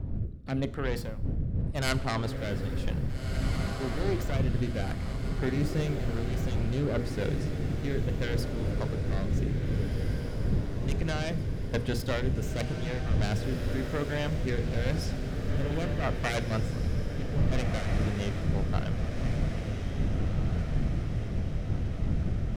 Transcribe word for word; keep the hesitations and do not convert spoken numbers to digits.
I'm Nick Pareso. And I'm Thomas Krasnation. We're very excited to be back, producing and releasing new episodes here at the Harris School of Public Policy. Nick and I have just started the second year of our master's degree program here at Harris, and we're about five months before heading back to the Navy full time.